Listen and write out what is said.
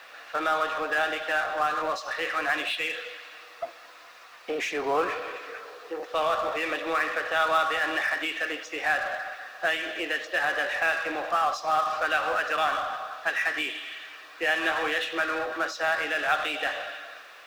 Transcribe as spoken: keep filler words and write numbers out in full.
فما وجه ذلك وهل هو صحيح عن الشيخ؟ ايش يقول؟ قرأت في مجموع الفتاوى بأن حديث الاجتهاد أي إذا اجتهد الحاكم فأصاب فله أجران الحديث، لأنه يشمل مسائل العقيدة،